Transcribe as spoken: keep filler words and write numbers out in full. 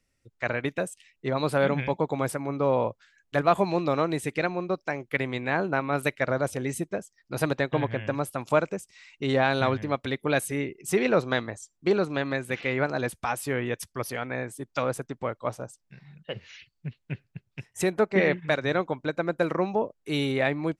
carreritas y vamos a ver un Ujú. poco como ese mundo del bajo mundo, ¿no? Ni siquiera mundo tan criminal, nada más de carreras ilícitas, no se metían como que en Ujú. temas tan fuertes y ya en la Ujú. última película sí, sí vi los memes, vi los memes de que iban al espacio y explosiones y todo ese tipo de cosas. Siento que perdieron completamente el rumbo y hay muy